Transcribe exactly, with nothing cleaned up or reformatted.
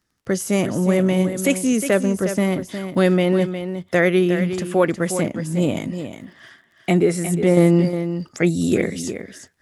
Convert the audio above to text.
percent women, sixty to seventy percent women, thirty to forty percent men. And this has been for years.